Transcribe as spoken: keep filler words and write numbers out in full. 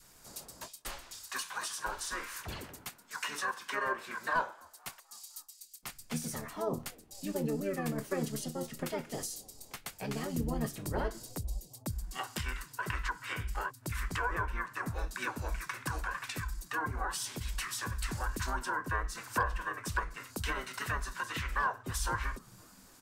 This place is not safe. You kids have to get out of here now. This is our home. You and your weird armor friends were supposed to protect us. And now you want us to run? Look, kid, I get your pain, but if you die out here, there won't be a home you can go back to. There you are, C D two seven two one. Droids are advancing faster than expected. Get into defensive position now, yes, Sergeant.